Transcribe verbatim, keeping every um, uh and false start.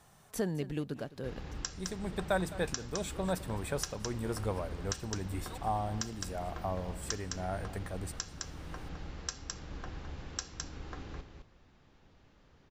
ценные блюда готовят. Если бы мы питались пять лет до шоколадности, мы бы сейчас с тобой не разговаривали, а тем более десять. А нельзя, а все время это гадость.